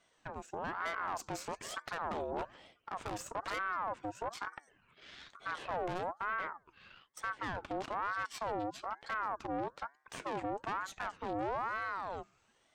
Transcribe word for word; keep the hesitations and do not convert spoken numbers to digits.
As pessoas que ficam boas, a festa não faz sentido. A saúde, você vê tudo, a saúde, a tudo, você vê as pessoas.